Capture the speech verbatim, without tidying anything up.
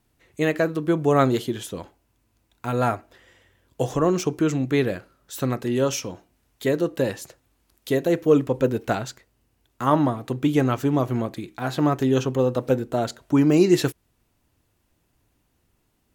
είναι κάτι το οποίο μπορώ να διαχειριστώ. Αλλά ο χρόνος ο οποίος μου πήρε στο να τελειώσω και το τεστ και τα υπόλοιπα πέντε task, άμα το πήγαινα βήμα-βήμα ότι άσε με να τελειώσω πρώτα τα πέντε task που είμαι ήδη σε